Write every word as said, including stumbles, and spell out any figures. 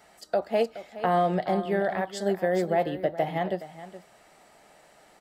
Okay, um, and you're actually very ready, but the hand of